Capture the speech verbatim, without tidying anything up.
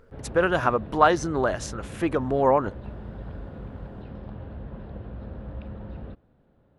It's better to have a blazing less and a figure more on it.